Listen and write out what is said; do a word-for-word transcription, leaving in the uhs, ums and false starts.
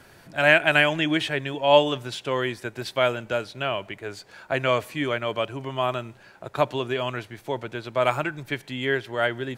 And I, and I only wish I knew all of the stories that this violin does know, because I know a few. I know about Huberman and a couple of the owners before, but there's about one hundred fifty years where I really